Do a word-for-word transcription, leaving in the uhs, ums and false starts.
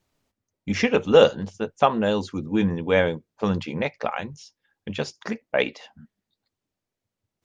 You should have learned that thumbnails with women wearing plunging necklines are just clickbait.